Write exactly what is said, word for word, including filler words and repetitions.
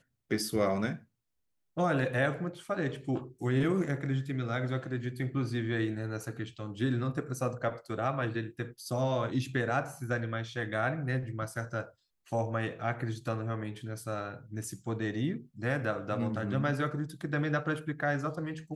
pessoal, né? Olha, é como eu te falei, tipo, o eu acredito em milagres, eu acredito inclusive aí, né, nessa questão de ele não ter precisado capturar, mas de ele ter só esperado esses animais chegarem, né, de uma certa forma aí, acreditando realmente nessa, nesse poderio, né, da, da vontade de Deus, Uhum. mas eu acredito que também dá para explicar exatamente